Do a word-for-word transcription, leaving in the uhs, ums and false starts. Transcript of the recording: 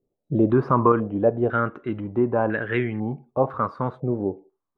Les deux symboles du labyrinthe et du dédale réunis offrent un sens nouveau.